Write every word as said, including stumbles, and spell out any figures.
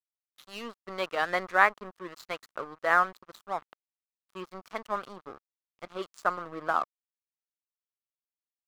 He used the nigger and then dragged him through the snake's hole down to the swamp. He is intent on evil and hates someone we love.